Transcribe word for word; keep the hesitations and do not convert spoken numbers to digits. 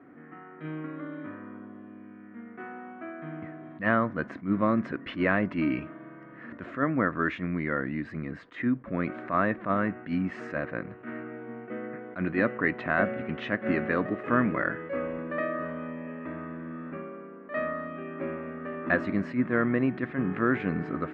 Now let's move on to P I D. The firmware version we are using is two point five five B seven. Under the Upgrade tab, you can check the available firmware. As you can see, there are many different versions of the